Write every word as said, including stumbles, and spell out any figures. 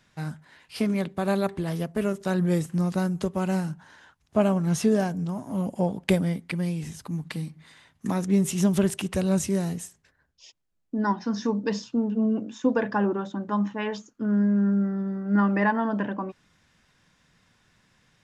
genial para la playa, pero tal vez no tanto para, para una ciudad, ¿no? O, o ¿qué me, qué me dices? Como que más bien sí son fresquitas las ciudades. No, son su- es un- súper caluroso, entonces mm, no, en verano no te recomiendo.